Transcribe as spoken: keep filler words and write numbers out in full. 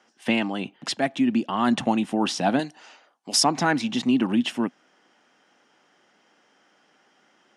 family, expect you to be on twenty-four seven. Well, sometimes you just need to reach for